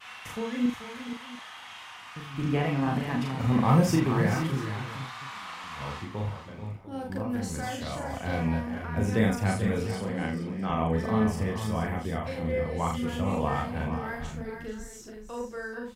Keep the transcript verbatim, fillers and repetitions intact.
Been getting a lot of that. Um, honestly, the reaction of people have been loving this show. And as a dance captain, as a swing, I'm not always on stage, so I have the option to watch the show a lot. And